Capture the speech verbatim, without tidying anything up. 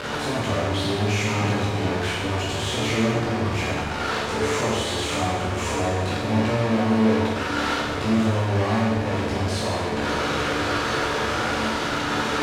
Sometimes the instrument has been exposed to such a low temperature that frost is found to be formed not only on the lid, but even on the iron body inside.